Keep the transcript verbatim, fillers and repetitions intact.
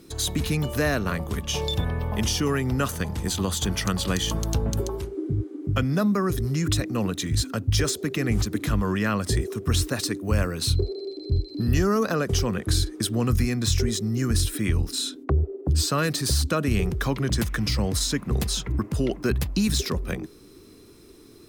speaking their language, ensuring nothing is lost in translation. A number of new technologies are just beginning to become a reality for prosthetic wearers. Neuroelectronics is one of the industry's newest fields. Scientists studying cognitive control signals report that eavesdropping,